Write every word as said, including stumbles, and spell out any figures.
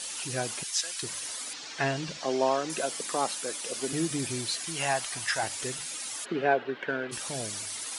she had consented, and, alarmed at the prospect of the new duties he had contracted, he had returned home.